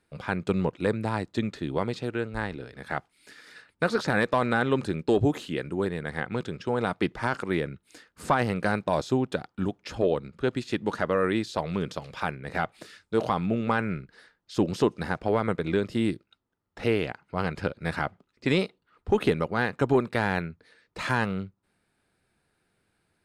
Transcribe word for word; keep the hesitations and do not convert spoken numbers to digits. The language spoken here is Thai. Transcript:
พันจนหมดเล่มได้จึงถือว่าไม่ใช่เรื่องง่ายเลยนะครับนักศึกษาในตอนนั้นรวมถึงตัวผู้เขียนด้วยเนี่ยนะฮะเมื่อถึงช่วงเวลาปิดภาคเรียนไฟแห่งการต่อสู้จะลุกโชนเพื่อพิชิต vocabulary สองหมื่นสองพัน นะครับด้วยความมุ่งมั่นสูงสุดนะฮะเพราะว่ามันเป็นเรื่องที่เท่ว่างั้นเถอะนะครับทีนี้ผู้เขียนบอกว่ากระบวนการทาง